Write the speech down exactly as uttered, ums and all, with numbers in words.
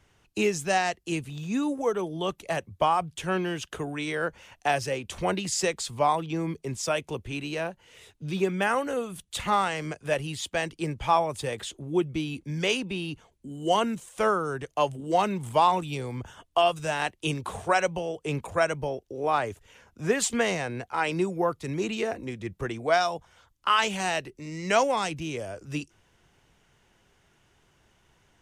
is that if you were to look at Bob Turner's career as a twenty-six volume encyclopedia, the amount of time that he spent in politics would be maybe one third of one volume of that incredible, incredible life. This man I knew worked in media, knew did pretty well. I had no idea the